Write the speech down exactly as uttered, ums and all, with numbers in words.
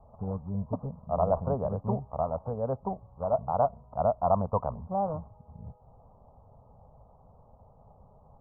Ahora la estrella eres tú, ahora la estrella eres tú, y ahora, ahora, ahora, ahora me toca a mí. Claro.